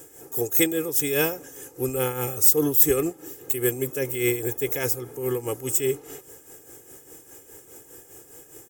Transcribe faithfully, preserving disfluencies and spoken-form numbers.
con generosidad una solución que permita que en este caso el pueblo mapuche